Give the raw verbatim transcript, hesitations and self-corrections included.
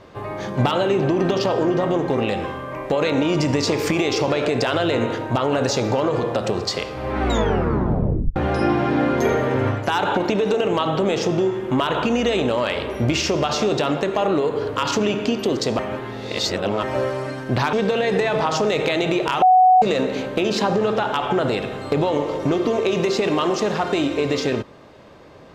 বাঙালির দুর্দশা অনুধাবন করলেন, পরে নিজ দেশে ফিরে সবাইকে জানালেন বাংলাদেশে গণহত্যা চলছে। তার প্রতিবেদনের মাধ্যমে শুধু মার্কিনিরাই নয়, বিশ্ববাসীও জানতে পারলো আসলে কি চলছে। ঢাকা বিশ্ববিদ্যালয়ে দেয়া ভাষণে কেনেডি আরো বলেছিলেন, এই স্বাধীনতা আপনাদের এবং নতুন এই দেশের মানুষের হাতেই এই দেশের